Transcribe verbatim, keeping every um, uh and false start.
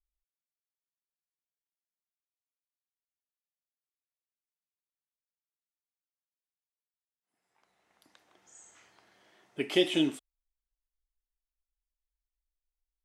The kitchen